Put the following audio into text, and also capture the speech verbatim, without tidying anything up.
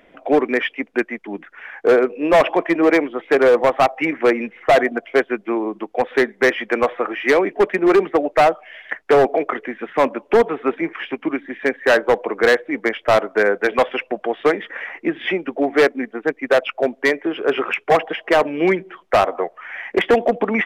cor neste tipo de atitude. Uh, nós continuaremos a ser a voz ativa e necessária na defesa do, do Concelho de Beja e da nossa região e continuaremos a lutar pela concretização de todas as infraestruturas essenciais ao progresso e bem-estar da, das nossas populações, exigindo do Governo e das entidades competentes as respostas que há muito tardam. Este é um compromisso